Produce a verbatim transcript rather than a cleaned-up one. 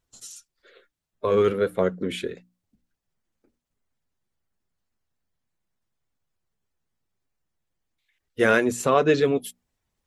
Ağır ve farklı bir şey. Yani sadece mut